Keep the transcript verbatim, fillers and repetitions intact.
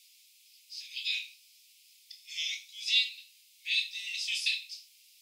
C'est vrai. Ma cousine met des sucettes.